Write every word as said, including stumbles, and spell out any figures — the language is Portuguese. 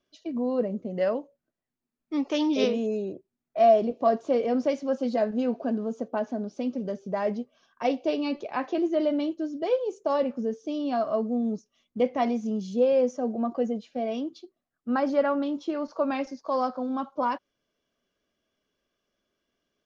figura, entendeu? Entendi. Ele, é, ele pode ser... Eu não sei se você já viu, quando você passa no centro da cidade, aí tem aqu- aqueles elementos bem históricos, assim, a- alguns detalhes em gesso, alguma coisa diferente, mas geralmente os comércios colocam uma placa